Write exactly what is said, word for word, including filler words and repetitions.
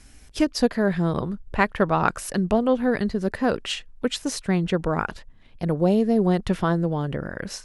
Kit took her home, packed her box, and bundled her into the coach, which the stranger brought, and away they went to find the wanderers.